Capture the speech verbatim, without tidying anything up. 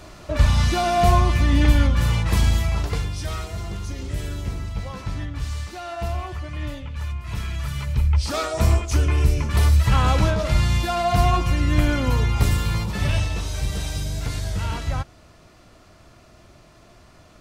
Show for you. Show to you. Won't you show for me? Show to me. I will show for you. I've got